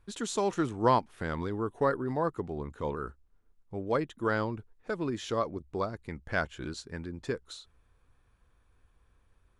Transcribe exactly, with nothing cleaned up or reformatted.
Mister Salter's Romp family were quite remarkable in color. A white ground, heavily shot with black in patches and in ticks.